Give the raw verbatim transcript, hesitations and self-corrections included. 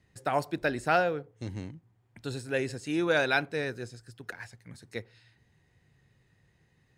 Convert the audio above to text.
estaba hospitalizada, güey. Uh-huh. Entonces le dice, sí, güey, adelante, ya sabes que es tu casa, que no sé qué.